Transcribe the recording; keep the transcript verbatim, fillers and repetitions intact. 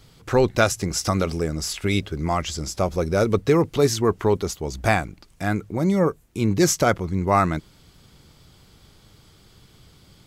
protesting standardly on the street with marches and stuff like that, but there were places where protest was banned. And when you're in this type of environment,